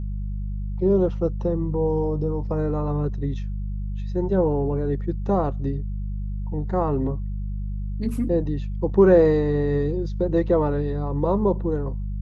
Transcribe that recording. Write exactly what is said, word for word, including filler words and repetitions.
Io nel frattempo devo fare la lavatrice. Ci sentiamo magari più tardi, con calma. Mhm. Che dici? Oppure aspe- devi chiamare a mamma oppure no?